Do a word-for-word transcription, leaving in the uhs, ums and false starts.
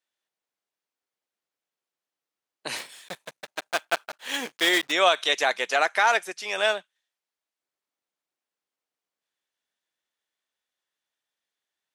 Perdeu a Cat. A Cat era a cara que você tinha, né?